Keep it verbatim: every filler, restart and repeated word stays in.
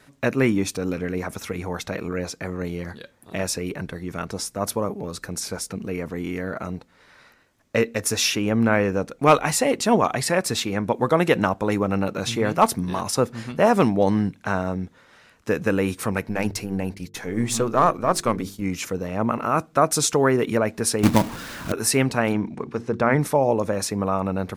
Italy used to literally have a three-horse title race every year. Yeah. S E, Inter, Juventus. That's what it was consistently every year. And it, it's a shame now that... Well, I say, do you know what? I say it's a shame, but we're going to get Napoli winning it this mm-hmm. year. That's massive. Mm-hmm. They haven't won um, the, the league from like nineteen ninety-two, mm-hmm. so that that's going to be huge for them. And that, that's a story that you like to see. But at the same time, with the downfall of A C Milan and Inter